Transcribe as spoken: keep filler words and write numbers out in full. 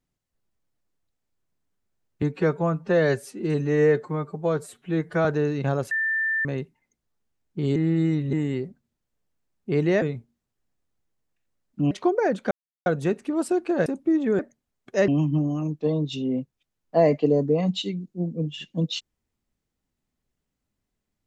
E o que acontece? Ele é, como é que eu posso explicar de- em relação a ele? Ele, ele é de comédia, cara, do jeito que você quer. Você pediu. É, Uhum, entendi. É, que ele é bem antigo,